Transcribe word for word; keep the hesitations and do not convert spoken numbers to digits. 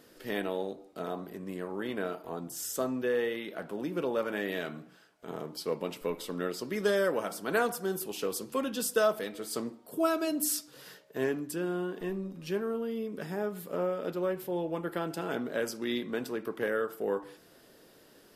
panel um, in the arena on Sunday, I believe at eleven a.m., Um, so a bunch of folks from Nerdist will be there. We'll have some announcements. We'll show some footage of stuff, answer some questions, and uh, and generally have uh, a delightful WonderCon time as we mentally prepare for